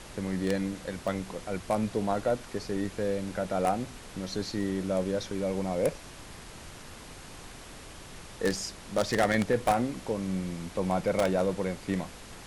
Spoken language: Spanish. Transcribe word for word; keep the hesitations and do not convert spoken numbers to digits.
hace muy bien el pan, el pan tomàquet, que se dice en catalán. No sé si lo habías oído alguna vez. Es básicamente pan con tomate rallado por encima.